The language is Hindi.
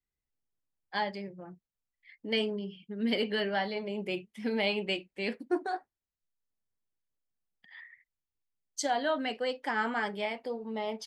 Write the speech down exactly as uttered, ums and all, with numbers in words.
अरे वाह। नहीं नहीं, मेरे घर वाले नहीं देखते, मैं ही देखती हूँ। चलो, मेरे को एक काम आ गया है तो मैं